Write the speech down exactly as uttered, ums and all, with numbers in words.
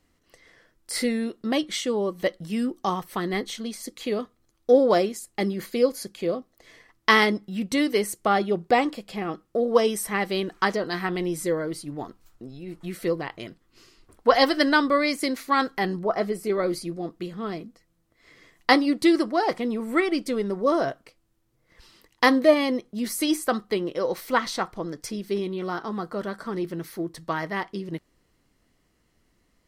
to make sure that you are financially secure always, and you feel secure. And you do this by your bank account always having, I don't know how many zeros you want. You, you fill that in. Whatever the number is in front and whatever zeros you want behind. And you do the work, and you're really doing the work. And then you see something, it'll flash up on the T V and you're like, oh my God, I can't even afford to buy that, even if